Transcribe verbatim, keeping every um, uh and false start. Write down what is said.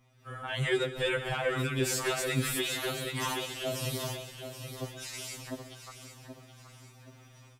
I hear the pitter-patter of disgusting feet.